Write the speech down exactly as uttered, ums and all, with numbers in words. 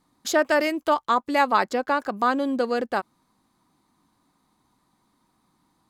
अश्या तरेन तो आपल्या वाचकांक बांदून दवरता.